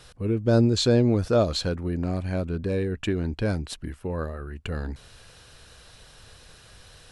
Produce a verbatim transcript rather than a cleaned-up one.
would have been the same with us had we not had a day or two in tents before our return.